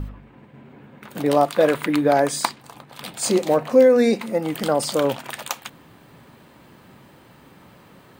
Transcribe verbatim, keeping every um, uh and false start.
It'll be a lot better for you guys. See it more clearly, and you can also